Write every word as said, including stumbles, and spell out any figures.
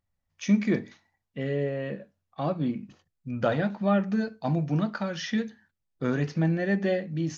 Çünkü eee, abi dayak vardı ama buna karşı öğretmenlere de bir